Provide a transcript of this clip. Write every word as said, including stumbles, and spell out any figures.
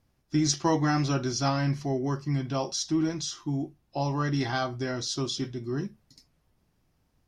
These programs are designed for working adult students who already have their associate degree.